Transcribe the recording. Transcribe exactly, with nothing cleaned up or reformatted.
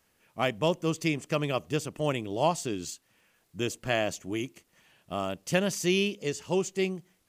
All right, both those teams coming off disappointing losses this past week. Uh, Tennessee is hosting